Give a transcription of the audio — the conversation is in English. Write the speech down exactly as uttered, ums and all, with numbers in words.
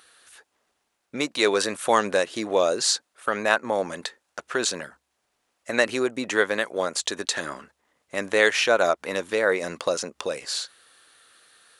Mitya was informed that he was, from that moment, a prisoner, and that he would be driven at once to the town, and there shut up in a very unpleasant place.